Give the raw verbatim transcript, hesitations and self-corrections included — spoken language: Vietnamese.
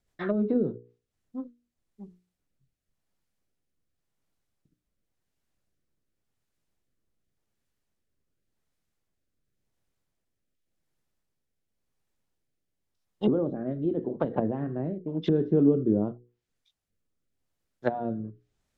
alo chứ. Thì bất động sản em nghĩ là cũng phải thời gian đấy, cũng chưa chưa luôn được. Giờ